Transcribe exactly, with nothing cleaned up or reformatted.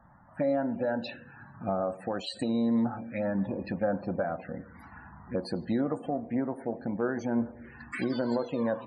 fan vent uh, for steam and to vent the battery. It's a beautiful, beautiful conversion. Even looking at